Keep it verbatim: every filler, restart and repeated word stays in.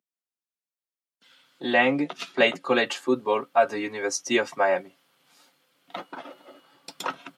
Lang played college football at the University of Miami.